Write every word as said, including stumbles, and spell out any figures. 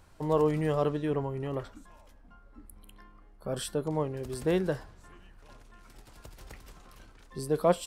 Onlar oynuyor, harbi diyorum, oynuyorlar. Karşı takım oynuyor, biz değil de. Bizde kaç